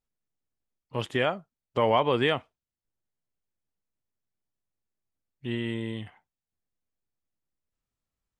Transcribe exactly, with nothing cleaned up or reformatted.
Hostia, todo guapo, tío. Y